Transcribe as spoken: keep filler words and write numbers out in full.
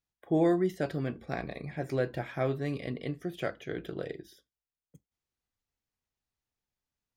Poor resettlement planning has led to housing and infrastructure delays.